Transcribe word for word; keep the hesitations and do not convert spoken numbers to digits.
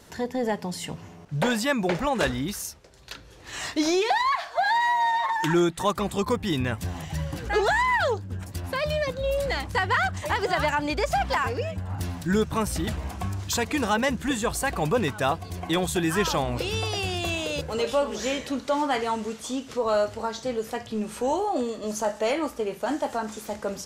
Très très attention. Deuxième bon plan d'Alice. Yeah! Le troc entre copines. Wow! Salut Madeline! Ça va? Ah, vous avez ramené des sacs là? Oui. Le principe, chacune ramène plusieurs sacs en bon état et on se les échange. Oui. On n'est pas obligé tout le temps d'aller en boutique pour, euh, pour acheter le sac qu'il nous faut. On, on s'appelle, on se téléphone, t'as pas un petit sac comme ça?